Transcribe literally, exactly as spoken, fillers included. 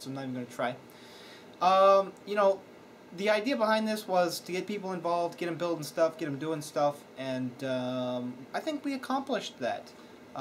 so I'm not even going to try. Um, you know, the idea behind this was to get people involved, get them building stuff, get them doing stuff, and um, I think we accomplished that.